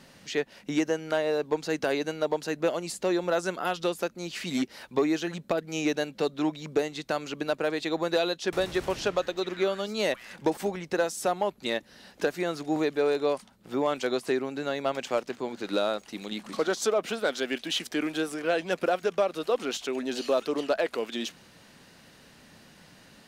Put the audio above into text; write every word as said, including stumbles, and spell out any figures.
się jeden na bombsite A, jeden na bombsite B, oni stoją razem aż do ostatniej chwili, bo jeżeli padnie jeden, to drugi będzie tam, żeby naprawiać jego błędy, ale czy będzie potrzeba tego drugiego? No nie, bo Fugli teraz samotnie, trafiając w głowę białego, wyłącza go z tej rundy, no i mamy czwarty punkt dla Teamu Liquid. Chociaż trzeba przyznać, że Virtusi w tej rundzie zagrali naprawdę bardzo dobrze, szczególnie, że była to runda Eko w dziewięć